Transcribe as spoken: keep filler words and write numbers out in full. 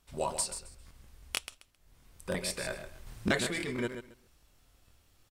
Watson. Thanks, Dad. Next week I'm gonna...